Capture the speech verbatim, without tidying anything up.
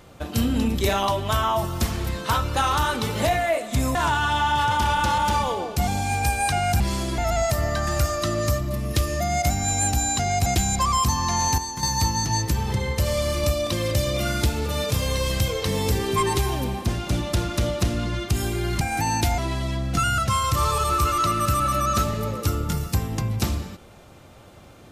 驕傲，客家熱氣要out。